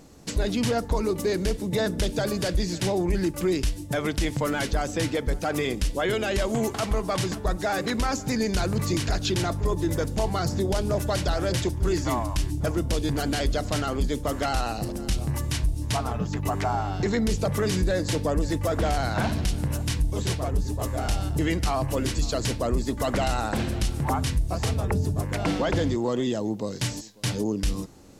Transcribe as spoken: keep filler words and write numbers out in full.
Nigeria call obey, make we get better leader. This is what we really pray. Everything for Nigeria, say get better name. Wayona Yawu, Amroba Buzikwa guy. Be man stealing a looting, catching a probing. The poor man still one offer direct to prison. No. Everybody na Nigeria fan a Ruzikwa guy. Fan a Ruzikwa guy. Even Mister President, so kwa Ruzikwa guy. Also kwa Ruzikwa guy. Even our politicians, so kwa Ruzikwa guy. What? Why then they worry Yahoo boys? They will know.